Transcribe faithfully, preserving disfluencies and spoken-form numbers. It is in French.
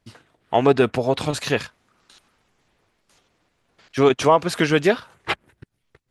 En mode euh, pour retranscrire. Tu vois, tu vois un peu ce que je veux dire?